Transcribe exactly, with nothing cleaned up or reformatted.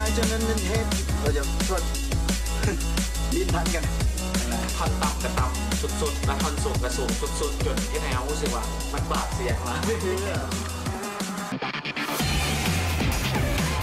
cho nên nên hết rồi giờ chuột biến thânกันท่อนต่ำกับต่ำสุดๆและท่อนสูงกับสูงสุดๆจนที่แนวรู้สึกว่ามันบาดเสียงมา